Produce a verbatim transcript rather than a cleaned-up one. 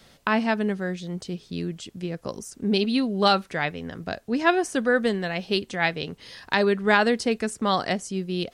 I have an aversion to huge vehicles. Maybe you love driving them, but we have a Suburban that I hate driving. I would rather take a small S U V.